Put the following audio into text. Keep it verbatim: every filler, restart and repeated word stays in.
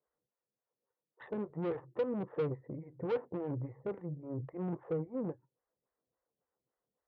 Tamedyazt tamenfayt yettwassnen d iserriyen timenfayin.